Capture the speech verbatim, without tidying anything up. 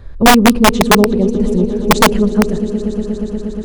Only weak natures revolt against the destiny which they cannot alter.